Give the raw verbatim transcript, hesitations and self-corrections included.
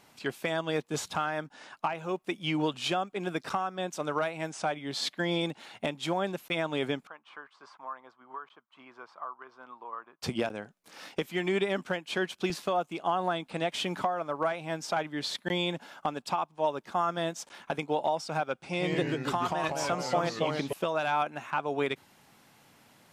to your family at this time. I hope that you will jump into the comments on the right-hand side of your screen and join the family of Imprint Church this morning as we worship Jesus, our risen Lord, together. If you're new to Imprint Church, please fill out the online connection card on the right-hand side of your screen on the top of all the comments. I think we'll also have a pinned comment at some point, so you can fill that out and have a way to